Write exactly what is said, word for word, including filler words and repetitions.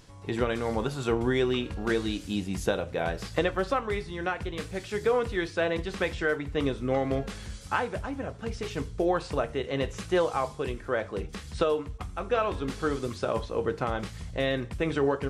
is running normal. This is a really, really easy setup, guys. And if for some reason you're not getting a picture, go into your setting, just make sure everything is normal. I even, I even have PlayStation four selected and it's still outputting correctly. So Elgato's improved themselves over time and things are working